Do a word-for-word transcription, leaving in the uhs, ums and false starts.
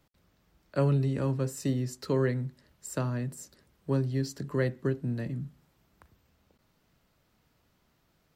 Only overseas touring sites will use the Great Britain name.